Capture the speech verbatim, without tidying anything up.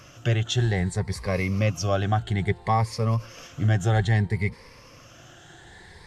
per eccellenza pescare in mezzo alle macchine che passano, in mezzo alla gente che